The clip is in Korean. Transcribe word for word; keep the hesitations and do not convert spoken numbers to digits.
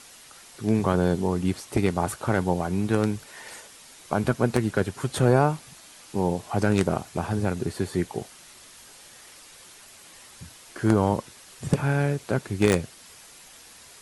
누군가는 뭐 립스틱에 마스카라 뭐 완전 반짝반짝이까지 붙여야 뭐 화장이다 나 하는 사람도 있을 수 있고, 그 어 살짝 그게